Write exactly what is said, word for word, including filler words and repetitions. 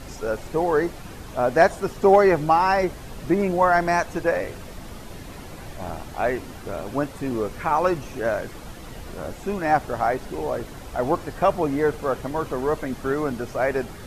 uh, story. Uh, that's the story of my being where I'm at today. Uh, I uh, went to college uh, uh, soon after high school. I, I worked a couple of years for a commercial roofing crew and decided